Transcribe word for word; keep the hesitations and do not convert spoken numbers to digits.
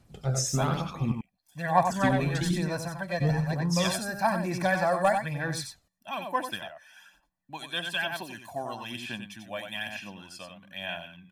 Let's not. They're often right-wingers, too. Let's not forget that. Like, most of the time, these guys are right-wingers. Oh, of course they are. Well, there's absolutely a correlation to white nationalism and